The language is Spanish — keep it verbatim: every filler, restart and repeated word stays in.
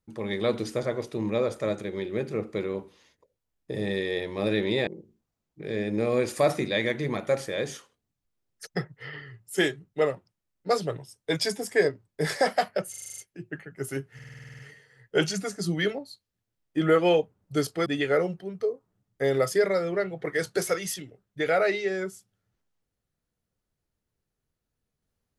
Porque claro, tú estás acostumbrado a estar a tres mil metros, pero eh, madre mía, eh, no es fácil, hay que aclimatarse a eso. Sí, bueno, más o menos. El chiste es que, sí, yo creo que sí. El chiste es que subimos y luego, después de llegar a un punto en la Sierra de Durango, porque es pesadísimo, llegar ahí es